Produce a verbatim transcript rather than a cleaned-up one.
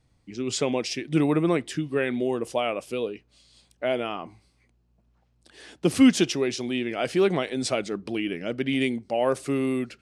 because it was so much cheaper. Dude, it would have been like two grand more to fly out of Philly. And um, the food situation leaving, I feel like my insides are bleeding. I've been eating bar food